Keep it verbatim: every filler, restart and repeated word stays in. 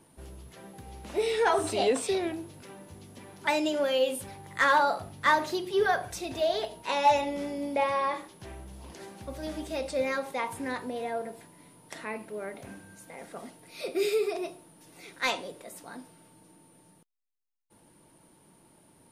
Okay. See you soon. Anyways, I'll I'll keep you up to date, and uh, hopefully we catch an elf that's not made out of cardboard and styrofoam. I made this one.